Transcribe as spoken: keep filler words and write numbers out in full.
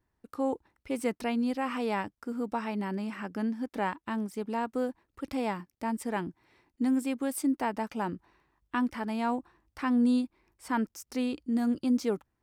खौ फेजेत्रायनि राहाया गोहो बाहायनानै हागोन होत्रा आं जेब्लाबो फोथाया दानसोरां नों जेबो सिन्था दाख्लाम आं थानायाव थांनि सानस्त्रि नों इनजिउर्द.